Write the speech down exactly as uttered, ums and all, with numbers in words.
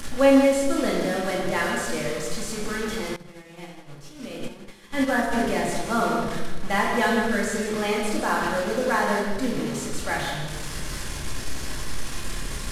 When Miss Belinda went downstairs to Superintendent Marianne tea meeting and left the guest alone, that young person glanced about her with a rather dubious expression.